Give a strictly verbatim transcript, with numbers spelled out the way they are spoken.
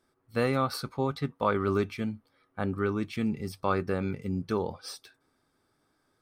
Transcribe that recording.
They are supported by religion, and religion is by them endorsed.